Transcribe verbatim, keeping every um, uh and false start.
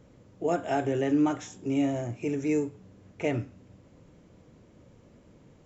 what are the landmarks near Hillview Camp